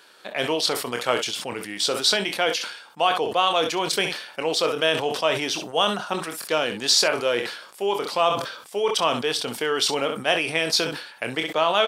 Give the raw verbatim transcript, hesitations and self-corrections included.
and also from the coach's point of view. So the senior coach, Michael Barlow, joins me, and also the man who'll play his one hundredth game this Saturday for the club, four-time best and fairest winner, Matty Hansen, and Mick Barlow.